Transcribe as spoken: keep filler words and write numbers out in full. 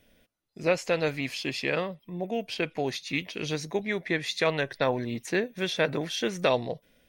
"Zastanowiwszy się, mógł przypuścić, że zgubił pierścionek na ulicy, wyszedłszy z domu."